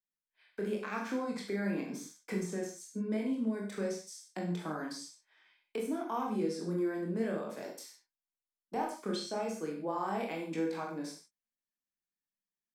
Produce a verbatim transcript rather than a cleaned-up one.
But the actual experience consists many more twists and turns. It's not obvious when you're in the middle of it. That's precisely why I enjoy talking to